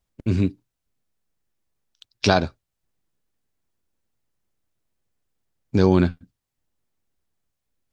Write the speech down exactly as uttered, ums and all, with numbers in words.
Ujú. Claro, de una.